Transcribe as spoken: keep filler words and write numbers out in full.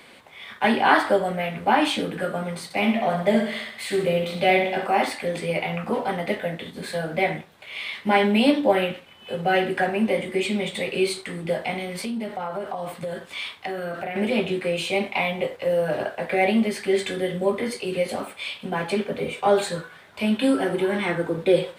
I ask government why should government spend on the students that acquire skills here and go another country to serve them. My main point by becoming the education minister is to the enhancing the power of the uh, primary education and uh, acquiring the skills to the remotest areas of Himachal Pradesh. Also, thank you everyone. Have a good day.